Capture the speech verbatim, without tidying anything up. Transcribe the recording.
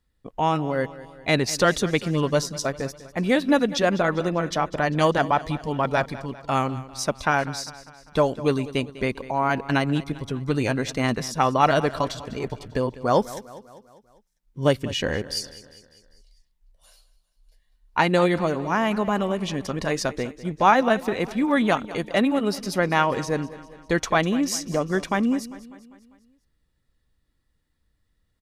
onward, and it starts with making little lessons like this. And here's another gem that I really want to drop that I know that my people, my Black people, um, sometimes don't really think big on, and I need people to really understand this is how a lot of other cultures have been able to build wealth. Life insurance. I know you're probably like, why I ain't gonna buy no life insurance? Let me tell you something. You buy life, if you were young, if anyone listening to this right now is in their twenties, younger twenties,